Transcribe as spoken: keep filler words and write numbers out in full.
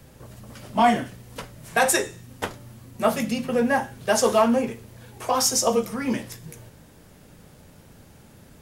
Minor. That's it. Nothing deeper than that. That's how God made it. Process of agreement.